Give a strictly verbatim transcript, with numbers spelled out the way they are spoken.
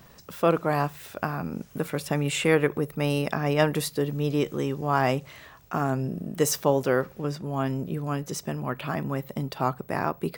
photograph, um, the first time you shared it with me, I understood immediately why um, this folder was one you wanted to spend more time with and talk about, because